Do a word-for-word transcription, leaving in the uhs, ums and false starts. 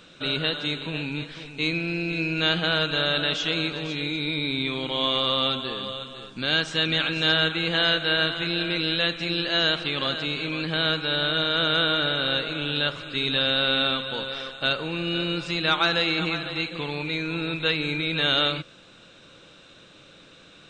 آلهتكم إن هذا لشيء يراد ما سمعنا بهذا في الملة الآخرة إن هذا إلا اختلاق أأنزل عليه الذكر من بيننا